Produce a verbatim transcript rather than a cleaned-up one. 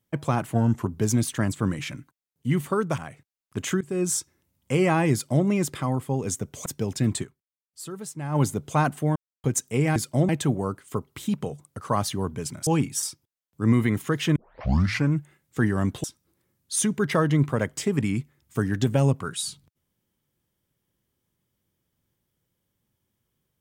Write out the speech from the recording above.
A platform for business transformation. You've heard the hype. The truth is, A I is only as powerful as the pl- it's built into. ServiceNow is the platform that puts A I's only to work for people across your business. Employees, removing friction for your employees, supercharging productivity for your developers.